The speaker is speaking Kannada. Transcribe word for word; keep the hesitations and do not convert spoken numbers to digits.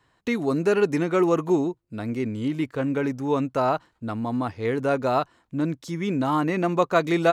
ಹುಟ್ಟಿ ಒಂದೆರಡ್ ದಿನಗಳ್ವರ್ಗೂ ನಂಗೆ ನೀಲಿ ಕಣ್ಗಳಿದ್ವು ಅಂತ ನಮ್ಮಮ್ಮ ಹೇಳ್ದಾಗ ನನ್ ಕಿವಿ ನಾನೇ ನಂಬಕ್ಕಾಗ್ಲಿಲ್ಲ.